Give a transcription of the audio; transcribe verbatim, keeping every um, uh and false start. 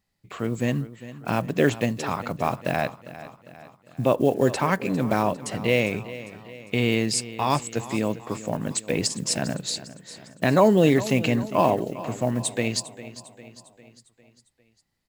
proven, uh, but there's been talk about that. But what we're talking about today is off the field performance based incentives. Now, normally you're thinking, oh, well, performance based